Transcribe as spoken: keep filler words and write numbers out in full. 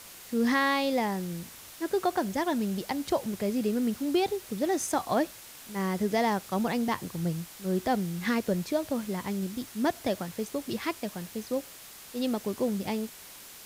Thứ hai là nó cứ có cảm giác là mình bị ăn trộm một cái gì đấy mà mình không biết ấy, kiểu rất là sợ ấy. Mà thực ra là có một anh bạn của mình mới tầm hai tuần trước thôi là anh ấy bị mất tài khoản Facebook, bị hack tài khoản Facebook. Thế nhưng mà cuối cùng thì anh